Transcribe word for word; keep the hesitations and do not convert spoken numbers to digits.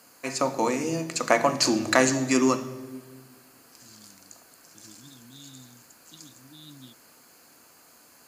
cho cái cho cái con trùm kaiju kia luôn.